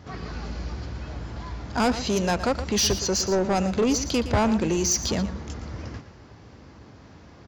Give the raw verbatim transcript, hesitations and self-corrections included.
Афина, как пишется слово английский по-английски?